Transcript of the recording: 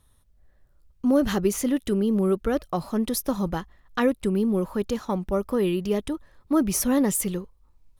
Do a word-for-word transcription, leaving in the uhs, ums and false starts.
মই ভাবিছিলোঁ তুমি মোৰ ওপৰত অসন্তুষ্ট হ'বা আৰু তুমি মোৰ সৈতে সম্পৰ্ক এৰি দিয়াটো মই বিচৰা নাছিলোঁ।